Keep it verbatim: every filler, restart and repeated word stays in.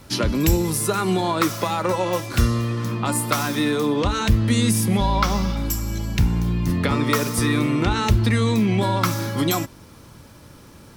Шагнув за мой порог, оставила письмо в конверте на трюмо. В нем